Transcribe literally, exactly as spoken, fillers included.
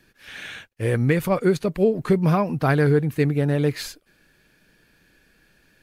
Med fra Østerbro, København. Dejligt at høre din stemme igen, Alex.